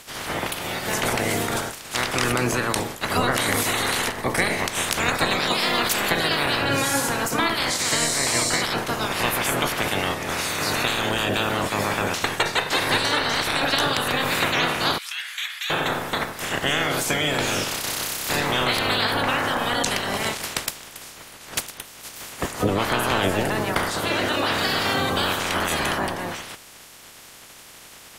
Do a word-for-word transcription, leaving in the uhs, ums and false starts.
من المنزل وورا اوكي؟ اتكلم اتكلم انا اسمعني اوكي؟ خافش من اختك انه اتكلم وياي دائما وخاف حدا يا بس مين انا بعدها مرة لهيك انا ما كان عايزين